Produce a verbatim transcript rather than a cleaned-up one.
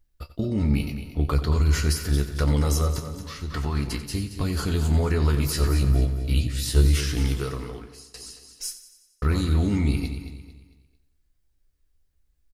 Умми, у которой шесть лет тому назад муж и двое детей поехали в море ловить рыбу и все еще не вернулись. Старый Умми.